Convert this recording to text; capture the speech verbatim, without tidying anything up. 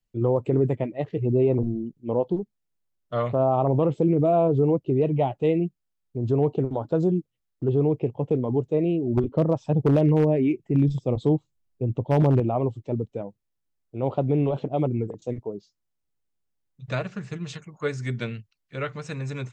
اللي هو الكلب ده كان اخر هديه من مراته. اه. فعلى مدار الفيلم بقى جون ويك بيرجع تاني من جون ويك المعتزل لجون ويك القاتل المأجور تاني، وبيكرس حياته كلها ان هو يقتل ليسو ساراسوف انتقاما للي عمله في الكلب بتاعه، ان هو خد منه اخر امل انه يبقى انسان كويس. انت عارف الفيلم شكله كويس جدا، ايه رايك مثلا ننزل